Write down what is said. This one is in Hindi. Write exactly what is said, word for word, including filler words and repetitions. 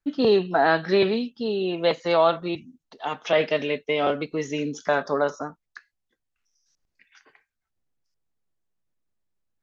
की ग्रेवी की वैसे और भी आप ट्राई कर लेते हैं, और भी कुजीन्स का थोड़ा सा।